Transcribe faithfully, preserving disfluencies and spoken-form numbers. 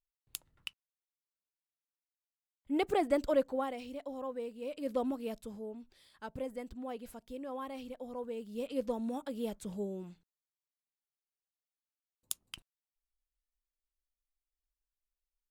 Ni president uriku warehire uhoro wegie githomo gia tuhu. President Mwai Kibaki niwe warehire uhoro wegie githomo gia tuhu.